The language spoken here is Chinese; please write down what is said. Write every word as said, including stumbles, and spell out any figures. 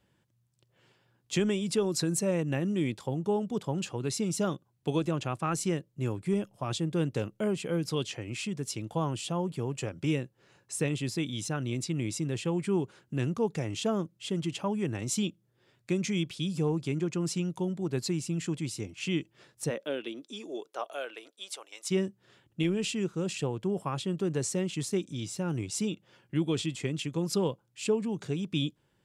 全美依旧存在男女同工不同酬的现象，不过调查发现，纽约、华盛顿等二十二座城市的情况稍有转变。三十岁以下年轻女性的收入能够赶上甚至超越男性。根据皮尤研究中心公布的最新数据显示，在二零一五到二零一九年间，纽约市和首都华盛顿的三十岁以下女性，如果是全职工作，收入可以比